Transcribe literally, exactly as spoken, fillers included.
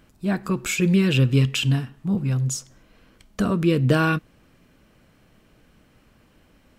jako przymierze wieczne, mówiąc: Tobie dam